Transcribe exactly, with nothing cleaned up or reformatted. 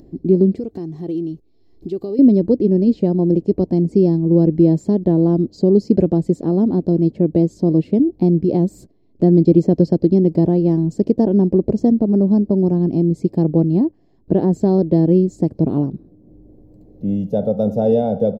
diluncurkan hari ini. Jokowi menyebut Indonesia memiliki potensi yang luar biasa dalam solusi berbasis alam atau Nature-Based Solution (N B S) dan menjadi satu-satunya negara yang sekitar enam puluh persen pemenuhan pengurangan emisi karbonnya berasal dari sektor alam. Di catatan saya ada